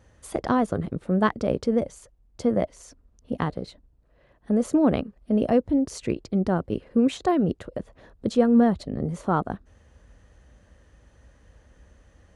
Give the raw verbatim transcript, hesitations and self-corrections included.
Set eyes on him from that day to this, to this, he added. And this morning, in the open street in Derby, whom should I meet with but young Merton and his father?